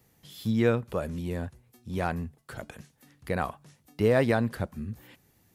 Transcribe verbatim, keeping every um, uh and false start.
hier bei mir Jan Köppen. Genau, der Jan Köppen.